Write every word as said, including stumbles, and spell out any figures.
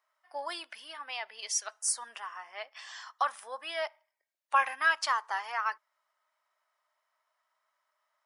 कोई भी हमें अभी इस वक्त सुन रहा है और वो भी पढ़ना चाहता है,